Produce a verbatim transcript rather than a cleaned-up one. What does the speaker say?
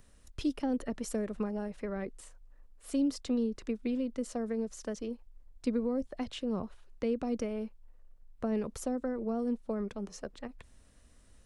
Piquant episode of my life, he writes, seemed to me to be really deserving of study, to be worth etching off, day by day, by an observer well informed on the subject.